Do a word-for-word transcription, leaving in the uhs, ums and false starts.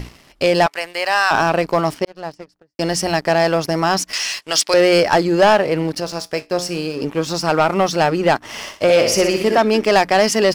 el aprender a, a reconocer las expresiones en la cara de los demás nos puede ayudar en muchos aspectos e incluso salvarnos la vida. Eh, se dice también que la cara es el